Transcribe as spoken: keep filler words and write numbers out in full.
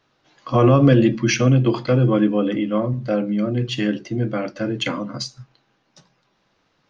حالا ملی‌پوشان دختر والیبال ایران در میان چهل تیم برتر جهان هستند.